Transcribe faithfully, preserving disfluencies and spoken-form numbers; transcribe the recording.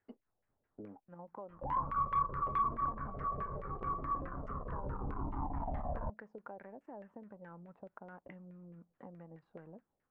No, contaba, es una cantante súper conocida aquí en Estados Unidos, como que su carrera se ha desempeñado mucho acá en, en Venezuela.